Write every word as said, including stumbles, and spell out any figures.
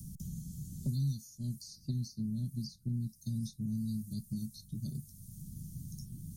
When a fox hears a rabbit scream, it comes running, but not to help.